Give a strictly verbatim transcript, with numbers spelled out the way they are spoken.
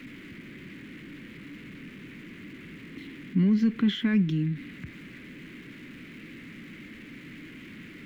музыка шаги.